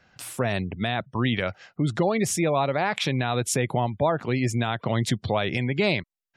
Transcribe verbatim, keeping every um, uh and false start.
friend, Matt Breida, who's going to see a lot of action now that Saquon Barkley is not going to play in the game.